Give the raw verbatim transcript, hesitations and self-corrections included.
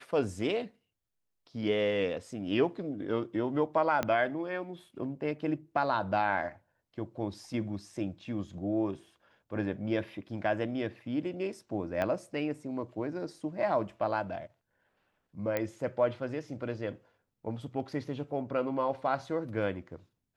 fazer, que é assim, eu que eu, eu- meu paladar não é, eu não, eu não tenho aquele paladar que eu consigo sentir os gostos. Por exemplo, minha, fi- aqui em casa é minha filha e minha esposa. Elas têm assim uma coisa surreal de paladar. Mas você pode fazer assim, por exemplo, vamos supor que você esteja comprando uma alface orgânica.